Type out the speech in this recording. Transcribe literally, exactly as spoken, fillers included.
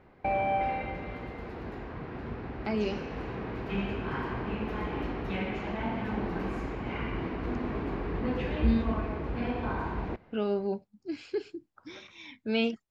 أيوه. إمم. برافو. ماشي.